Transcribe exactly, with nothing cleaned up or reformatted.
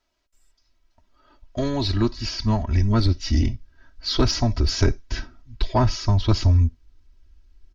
onze lotissement Les Noisetiers, soixante-sept, trois cent soixante-dix